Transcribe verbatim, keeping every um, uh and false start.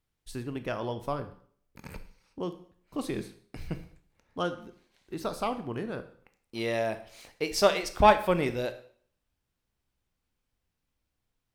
so he's going to get along fine. Well, of course he is. Like, it's that Saudi money, isn't it? Yeah. It's, so it's quite funny that